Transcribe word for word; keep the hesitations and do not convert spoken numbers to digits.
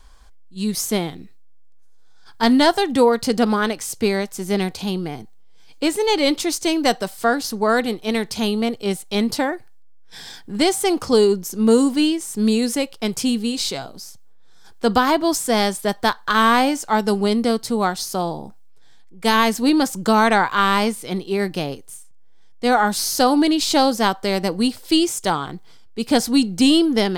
you sin. Another door to demonic spirits is entertainment. Isn't it interesting that the first word in entertainment is enter? This includes movies, music, and T V shows. The Bible says that the eyes are the window to our soul. Guys, we must guard our eyes and ear gates. There are so many shows out there that we feast on because we deem them